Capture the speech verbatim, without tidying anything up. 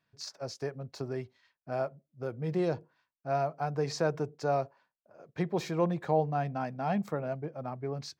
a statement to the uh, the media, uh, and they said that uh, people should only call nine nine nine for an, amb an ambulance